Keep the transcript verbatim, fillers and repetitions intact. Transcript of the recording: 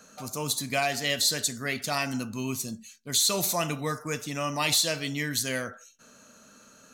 with those two guys. They have such a great time in the booth, and they're so fun to work with. You know, in my seven years there,